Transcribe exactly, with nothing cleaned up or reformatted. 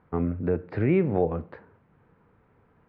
um, the three volt